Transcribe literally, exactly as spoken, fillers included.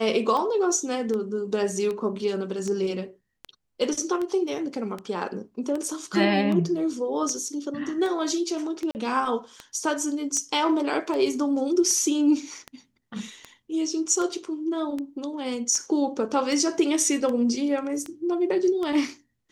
É igual o negócio, né, do, do Brasil com a Guiana brasileira. Eles não estavam entendendo que era uma piada. Então eles estavam ficando É, muito nervosos, assim, falando, não, a gente é muito legal. Estados Unidos é o melhor país do mundo, sim. E a gente só, tipo, não, não é, desculpa. Talvez já tenha sido algum dia, mas na verdade não é.